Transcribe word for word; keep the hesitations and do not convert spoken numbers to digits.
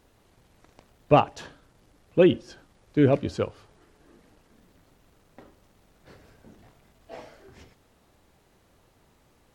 But, please, do help yourself.